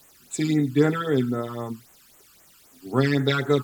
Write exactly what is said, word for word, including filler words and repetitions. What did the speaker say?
team dinner and um, ran back up